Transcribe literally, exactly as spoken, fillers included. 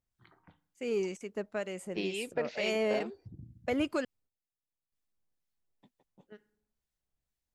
Sí, sí te parece, Sí, listo. perfecto. Eh, película.